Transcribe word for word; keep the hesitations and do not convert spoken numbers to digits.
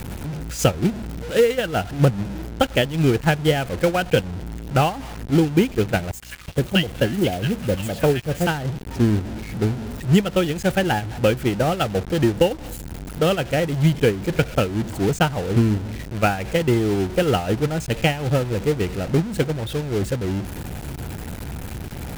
xử. Ý là mình, tất cả những người tham gia vào cái quá trình đó luôn biết được rằng là sẽ có một tỷ lệ nhất định mà tôi sẽ phải sai. Ừ, đúng. Nhưng mà tôi vẫn sẽ phải làm, bởi vì đó là một cái điều tốt. Đó là cái để duy trì cái trật tự của xã hội. Ừ. Và cái điều, cái lợi của nó sẽ cao hơn là cái việc là đúng sẽ có một số người sẽ bị